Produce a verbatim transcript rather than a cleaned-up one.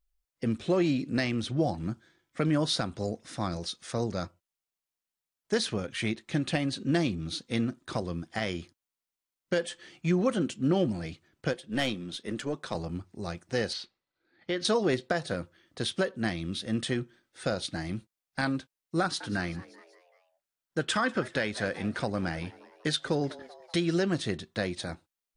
Employee Names one from your Sample Files folder. This worksheet contains names in column A. But you wouldn't normally put names into a column like this. It's always better to split names into first name and last name. The type of data in column A is called delimited data.